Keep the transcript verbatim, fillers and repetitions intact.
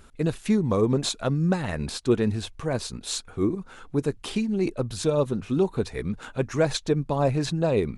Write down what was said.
In a few moments a man stood in his presence, who, with a keenly observant look at him, addressed him by his name.